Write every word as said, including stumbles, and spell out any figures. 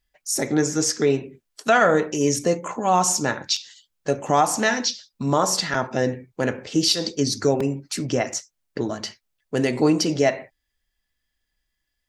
Second is the screen. Third is the cross-match. The cross-match must happen when a patient is going to get blood, when they're going to get